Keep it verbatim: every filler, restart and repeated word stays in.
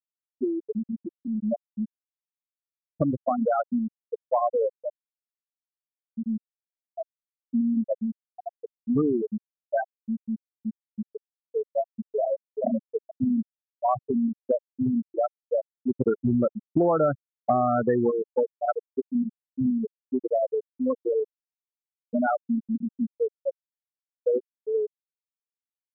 Come to find out, he's the father of the blue. Boston, Jupiter in Florida. Uh, they were both out of fifty Jupiter, and out in